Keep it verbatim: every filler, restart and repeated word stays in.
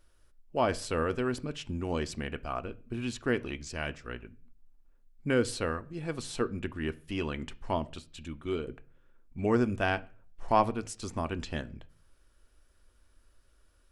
Why, sir, there is much noise made about it, but it is greatly exaggerated. No, sir, we have a certain degree of feeling to prompt us to do good. More than that, Providence does not intend.